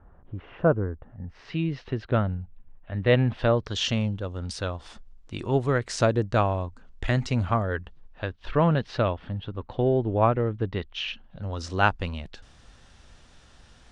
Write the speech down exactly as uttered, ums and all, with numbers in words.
He shuddered and seized his gun, and then felt ashamed of himself. The overexcited dog, panting hard, had thrown itself into the cold water of the ditch and was lapping it.